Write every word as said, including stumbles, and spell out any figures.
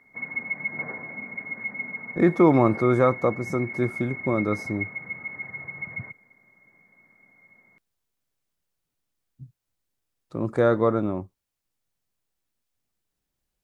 E tu, mano, tu já tá pensando em ter filho quando, assim? Tu não quer agora, não.